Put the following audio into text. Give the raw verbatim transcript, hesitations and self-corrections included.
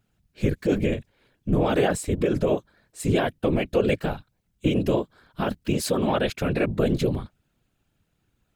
ᱦᱤᱨᱠᱷᱟᱹ ᱜᱮ, ᱱᱚᱣᱟ ᱨᱮᱭᱟᱜ ᱥᱤᱵᱤᱞ ᱫᱚ ᱥᱮᱭᱟ ᱴᱚᱢᱮᱴᱳ ᱞᱮᱠᱟ᱾ ᱤᱧ ᱫᱚ ᱟᱨ ᱛᱤᱥ ᱦᱚᱸ ᱱᱚᱣᱟ ᱨᱮᱥᱴᱩᱨᱮᱱᱴ ᱨᱮ ᱵᱟᱹᱧ ᱡᱚᱢᱟ᱾